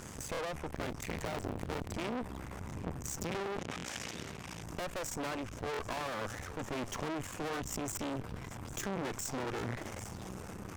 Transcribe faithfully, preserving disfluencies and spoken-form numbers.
start off with my two thousand fourteen Stihl F S ninety-four R with a twenty-four c c two mix motor.